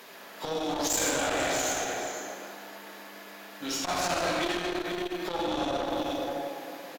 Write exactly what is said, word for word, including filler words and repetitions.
¿Cómo será eso? Nos pasa también como